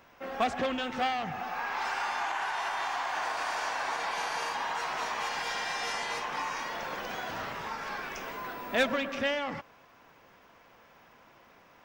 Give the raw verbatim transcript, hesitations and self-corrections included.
Was kunnen gaan. Every care.